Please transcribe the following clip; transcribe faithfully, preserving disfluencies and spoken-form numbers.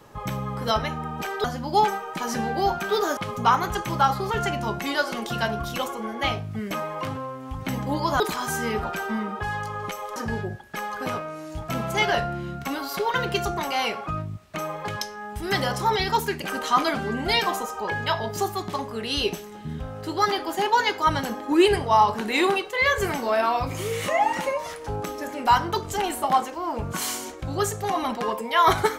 그 다음에 또 다시 보고 다시 보고 또 다시. 만화책보다 소설책이 더 빌려주는 기간이 길었었는데 음. 보고 또 다시 읽어. 음. 다시 보고. 그래서 이 책을 보면서 소름이 끼쳤던 게 분명 내가 처음에 읽었을 때 그 단어를 못 읽었었거든요. 없었었던 글이 두 번 읽고 세 번 읽고 하면은 보이는 거야. 그 내용이 틀려지는 거예요. 제가 좀 난독증이 있어가지고 보고 싶은 것만 보거든요.